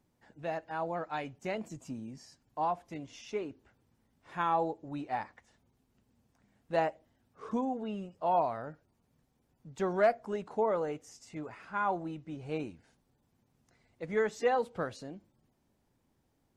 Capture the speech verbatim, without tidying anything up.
that our identities often shape how we act. That who we are directly correlates to how we behave. If you're a salesperson,